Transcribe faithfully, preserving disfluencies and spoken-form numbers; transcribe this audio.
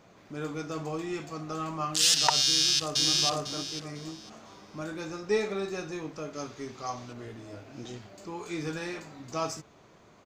मेरे को कहता भाई ये पंद्रह मांग रहा, दस दे दो, दस में बात करके दे दूँ। मैंने कहा चल देख ले जैसे होता करके काम निबेड़िया जी। तो इसने दस